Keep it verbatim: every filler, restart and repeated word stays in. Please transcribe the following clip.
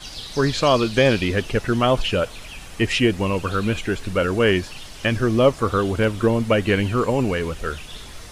for he saw that Vanity had kept her mouth shut if she had won over her mistress to better ways, and her love for her would have grown by getting her own way with her.